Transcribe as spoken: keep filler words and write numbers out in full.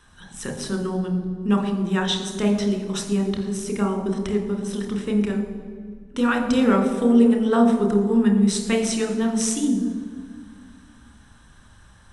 said Sir Norman, knocking the ashes daintily off the end of his cigar with the tip of his little finger. The idea of falling in love with a woman whose face you have never seen.